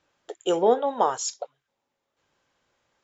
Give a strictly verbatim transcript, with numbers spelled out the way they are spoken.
Илону Маску.